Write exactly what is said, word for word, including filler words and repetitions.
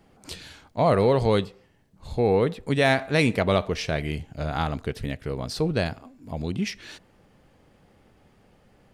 Arról, hogy, hogy ugye leginkább a lakossági államkötvényekről van szó, de amúgy is.